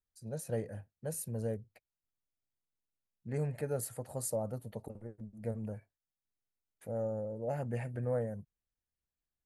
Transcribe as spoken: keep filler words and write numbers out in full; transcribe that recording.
بس الناس رايقة، ناس مزاج، ليهم كده صفات خاصة وعادات وتقاليد جامدة. فالواحد بيحب إن هو يعني